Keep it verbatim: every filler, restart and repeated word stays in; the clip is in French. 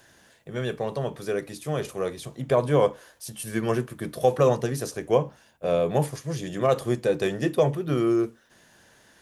Et même il y a pas longtemps, on m'a posé la question, et je trouve la question hyper dure. Si tu devais manger plus que trois plats dans ta vie, ça serait quoi? Euh, moi, franchement, j'ai eu du mal à trouver. T'as, t'as une idée, toi, un peu de.